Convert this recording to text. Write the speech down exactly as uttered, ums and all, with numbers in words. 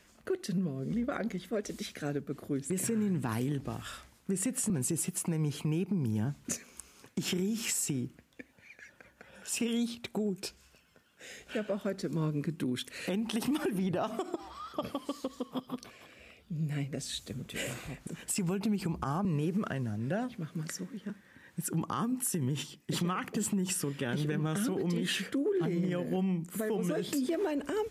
Guten Morgen, liebe Anke, ich wollte dich gerade begrüßen. Wir sind in Weilbach. Wir sitzen, sie sitzt nämlich neben mir. Ich rieche sie. Sie riecht gut. Ich habe auch heute Morgen geduscht. Endlich mal wieder. Nein, das stimmt überhaupt nicht. Sie wollte mich umarmen nebeneinander. Ich mach mal so, ja. Jetzt umarmt sie mich. Ich mag das nicht so gern, ich wenn man so um mich an mir rumfummelt. Weil wo soll ich denn hier meinen Arm